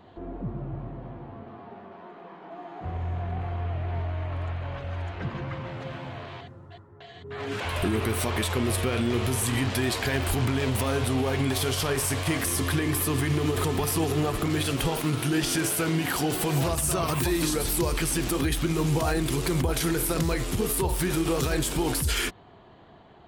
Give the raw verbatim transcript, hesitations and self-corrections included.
Okay, fuck, ich komm ins Battle und besiege dich, kein Problem, weil du eigentlich der Scheiße kickst. Du klingst so wie nur mit Kompressoren abgemischt und hoffentlich ist dein Mikrofon wasserdicht. Du rappst so aggressiv, doch ich bin nur beeindruckend, bald schon ist dein Mic putz auf, wie du da reinspuckst.